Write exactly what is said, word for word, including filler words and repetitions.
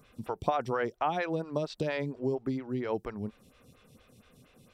for Padre Island Mustang will be reopened when